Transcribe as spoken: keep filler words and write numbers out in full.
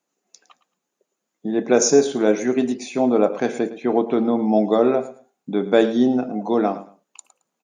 Il est placé sous la juridiction de la préfecture autonome mongole de Baïin Golin.